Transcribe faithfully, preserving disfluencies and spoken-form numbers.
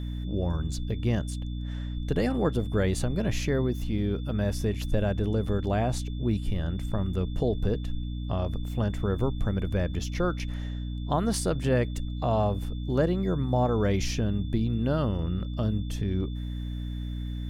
warns against. Today on Words of Grace, I'm going to share with you a message that I delivered last weekend from the pulpit of Flint River Primitive Baptist Church on the subject of letting your moderation be known unto